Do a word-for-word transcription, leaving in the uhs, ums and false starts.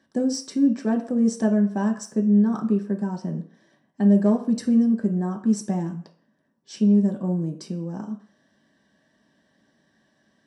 Those two dreadfully stubborn facts could not be forgotten, and the gulf between them could not be spanned. She knew that only too well.